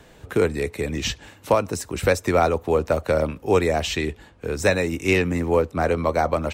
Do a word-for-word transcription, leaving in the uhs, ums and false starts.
Környékén is fantasztikus fesztiválok voltak, óriási zenei élmény volt már önmagában a